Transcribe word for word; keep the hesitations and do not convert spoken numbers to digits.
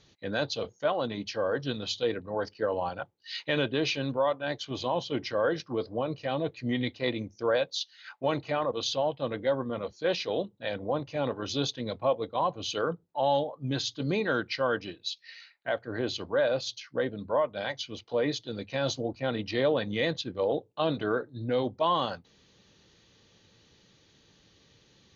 and that's a felony charge in the state of North Carolina. In addition, Broadnax was also charged with one count of communicating threats, one count of assault on a government official, and one count of resisting a public officer, all misdemeanor charges. After his arrest, Raven Broadnax was placed in the Caswell County Jail in Yanceyville under no bond.